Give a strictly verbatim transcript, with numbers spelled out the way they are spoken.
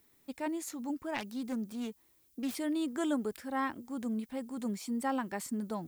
बबेखानि सुबुंफोरा गिदों दि बिसोरनि गोलोम बोथोरा गुदुंनिफ्राय गुदुंसिन जालांगासिनो दं।